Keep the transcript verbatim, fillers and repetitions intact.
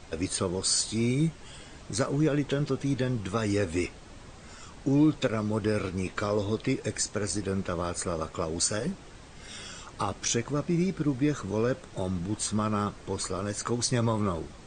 Levicovostí zaujaly tento týden dva jevy. Ultramoderní kalhoty ex-prezidenta Václava Klause a překvapivý průběh voleb ombudsmana Poslaneckou sněmovnou.